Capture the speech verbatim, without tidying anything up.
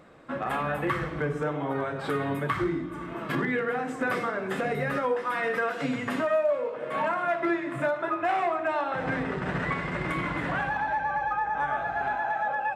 All empezamos a show me tweet. Real Rasta man say, you know I not eat, no. I bleed some, no, no, no.